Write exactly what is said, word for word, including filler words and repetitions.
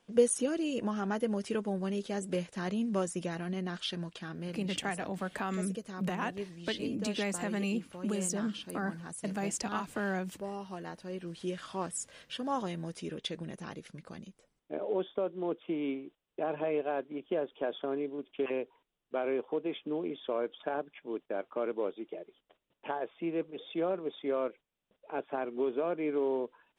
بسیاری محمد موتی رو به عنوان یکی از بهترین بازیگران نقش مکمل to try to overcome that. But do you guys have any wisdom or advice to offer of با حالت‌های روحی خاص؟ شما آقای موتی رو چگونه تعریف می‌کنید؟ استاد موتی در حقیقت یکی از کسانی بود که برای خودش نوعی صاحب سبک بود در کار بازیگری. تأثیر بسیار بسیار اثرگذاری رو